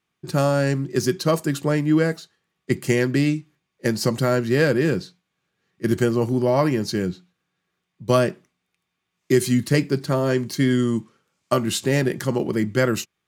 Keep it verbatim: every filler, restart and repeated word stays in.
time. Is it tough to explain U X? It can be. And sometimes, yeah, it is. It depends on who the audience is. But if you take the time to understand it and come up with a better